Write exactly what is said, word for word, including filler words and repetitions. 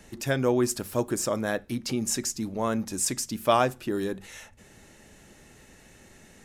We tend always to focus on that eighteen sixty-one to sixty-five period.